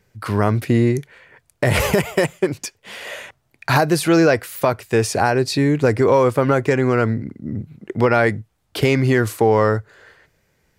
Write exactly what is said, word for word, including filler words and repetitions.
grumpy and had this really like fuck this attitude. Like, oh, if I'm not getting what I'm what I came here for,